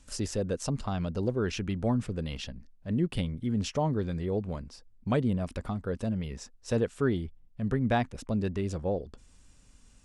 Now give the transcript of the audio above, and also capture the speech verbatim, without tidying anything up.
Prophecy said that sometime a deliverer should be born for the nation, a new king even stronger than the old ones, mighty enough to conquer its enemies, set it free, and bring back the splendid days of old.